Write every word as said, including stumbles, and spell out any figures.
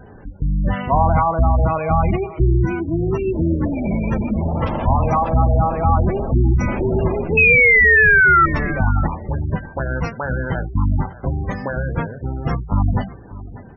Ollie, ollie, ollie, ollie, ollie. Ollie, ollie, ollie, ollie, ollie.